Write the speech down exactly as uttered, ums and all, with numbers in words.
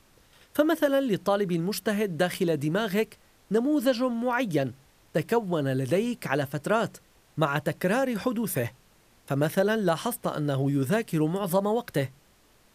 فمثلا للطالب المجتهد داخل دماغك نموذج معين تكون لديك على فترات مع تكرار حدوثه، فمثلا لاحظت أنه يذاكر معظم وقته،